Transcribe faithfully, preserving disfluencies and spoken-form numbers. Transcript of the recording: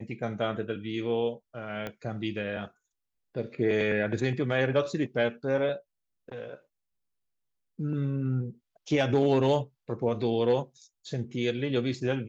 senti cantante dal vivo, eh, cambi idea. Perché, ad esempio, me i Red Hot Chili Pepper, eh, mh, che adoro, proprio adoro sentirli, li ho visti dal